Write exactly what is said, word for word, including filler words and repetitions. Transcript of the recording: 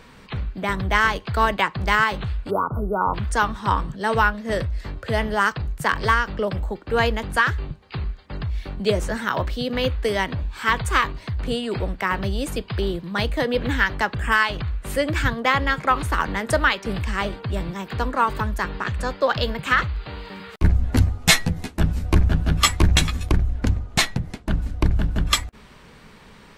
ดังได้ก็ดับได้อย่าพยองจองหองระวังเถอะเพื่อนรักจะลากลงคุกด้วยนะจ๊ะเดี๋ยวจะหาว่าพี่ไม่เตือนแฮชแท็กพี่อยู่วงการมายี่สิบปีไม่เคยมีปัญหากับใครซึ่งทางด้านนักร้องสาวนั้นจะหมายถึงใครยังไงก็ต้องรอฟังจากปากเจ้าตัวเองนะคะ